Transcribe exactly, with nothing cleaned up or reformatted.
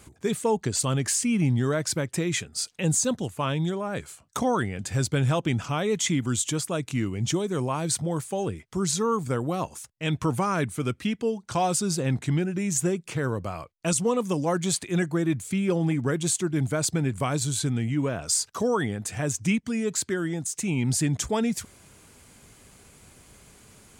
They focus on exceeding your expectations and simplifying your life. Corient has been helping high achievers just like you enjoy their lives more fully, preserve their wealth, and provide for the people, causes, and communities they care about. As one of the largest integrated fee-only registered investment advisors in the U S, Corient has deeply experienced teams in twenty-three